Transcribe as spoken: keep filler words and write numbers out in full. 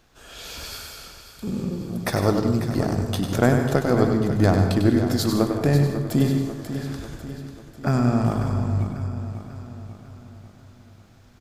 Cavallini bianchi, trenta cavallini bianchi, diritti sull'attenti. Ah.